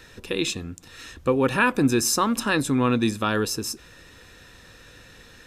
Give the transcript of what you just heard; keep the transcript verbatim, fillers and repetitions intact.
application. But what happens is sometimes when one of these viruses